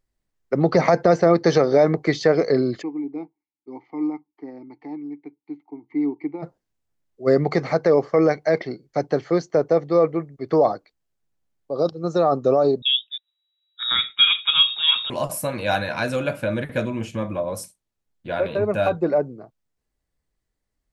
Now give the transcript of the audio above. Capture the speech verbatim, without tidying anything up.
ممكن حتى مثلا وانت شغال ممكن الشغل الشغل ده يوفر لك آه، مكان اللي انت تسكن فيه وكده، وممكن حتى يوفر لك اكل، فانت الفلوس تلات آلاف دولار دول بتوعك بغض النظر عن ضرائب. اصلا يعني عايز اقول لك في امريكا دول مش مبلغ اصلا. ده يعني تقريبا انت الحد الادنى.